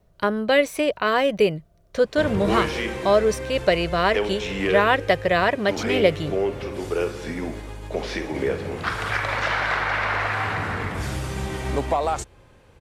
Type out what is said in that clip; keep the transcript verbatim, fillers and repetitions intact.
अंबर से आए दिन, थुथुरमुंहा, और उसके परिवार की, रार तकरार मचने लगी। No palácio